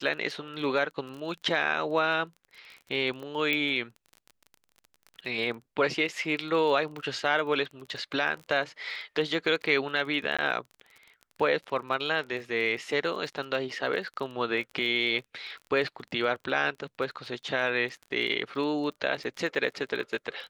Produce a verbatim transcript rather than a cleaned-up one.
Mazatlán es un lugar con mucha agua, eh, muy, eh, por así decirlo, hay muchos árboles, muchas plantas. Entonces yo creo que una vida puedes formarla desde cero estando ahí, ¿sabes? Como de que puedes cultivar plantas, puedes cosechar este frutas, etcétera, etcétera, etcétera.